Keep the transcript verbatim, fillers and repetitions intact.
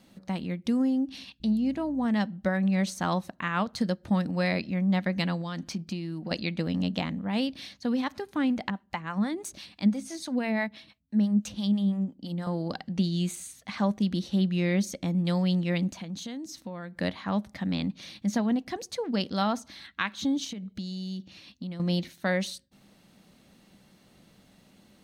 that you're doing, and you don't want to burn yourself out to the point where you're never going to want to do what you're doing again, right? So we have to find a balance, and this is where maintaining, you know, these healthy behaviors and knowing your intentions for good health come in. And so when it comes to weight loss, action should be, you know, made first